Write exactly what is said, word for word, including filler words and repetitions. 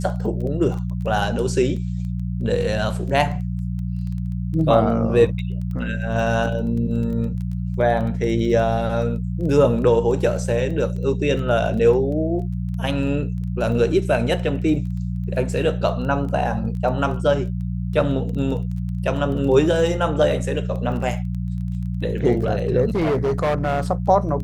sát thủ cũng được, hoặc là đấu sĩ để uh, phụ đam. Còn wow. về uh, vàng thì uh, đường đồ hỗ trợ sẽ được ưu tiên là nếu anh là người ít vàng nhất trong team thì anh sẽ được cộng năm vàng trong năm giây. Trong một, một, trong năm mỗi giây năm giây anh sẽ được cộng năm vàng để bù lại. Thế thì cái con uh, support nó